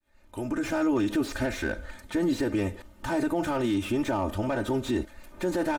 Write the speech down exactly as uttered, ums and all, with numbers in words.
恐怖的杀戮也就此开始。珍妮这边，她还在工厂里寻找同伴的踪迹，正在她